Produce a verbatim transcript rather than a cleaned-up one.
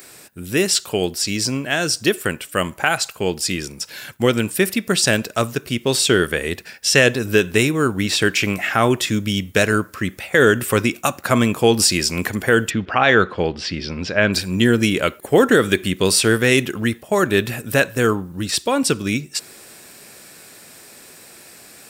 this cold season as different from past cold seasons. More than fifty percent of the people surveyed said that they were researching how to be better prepared for the upcoming cold season compared to prior cold seasons, and nearly a quarter of the people surveyed reported that they're responsibly